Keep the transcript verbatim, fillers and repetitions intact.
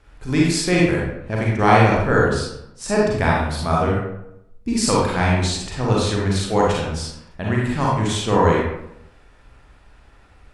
Khalif's favorite, having dried up hers, said to Ghanem's mother, "Be so kind as to tell us your misfortunes and recount your story."